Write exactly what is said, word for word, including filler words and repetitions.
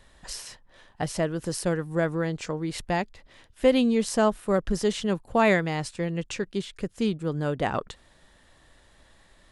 I said with a sort of reverential respect, fitting yourself for a position of choir master in a Turkish cathedral, no doubt.